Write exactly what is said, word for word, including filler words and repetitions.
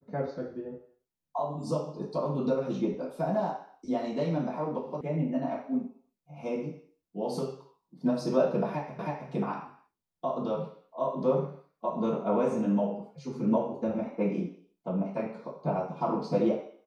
كارثة كبيرة. آه بالضبط، التردُّد ده وِحِش جدًا. فأنا يعني دايمًا باحاول بقدر الإمكان إن أنا أكون هادي، واثق، وفي نفس الوقت باح باحكِّم عقلي. أقدر أقدر أقدر أوازن الموقف، أشوف الموقف ده محتاج إيه، طب محتاج خ ت تحرُّك سريع،